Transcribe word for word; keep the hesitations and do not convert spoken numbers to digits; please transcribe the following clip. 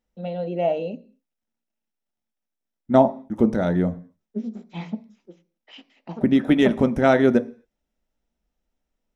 Meno di lei? No, il contrario. Quindi, quindi è il contrario de-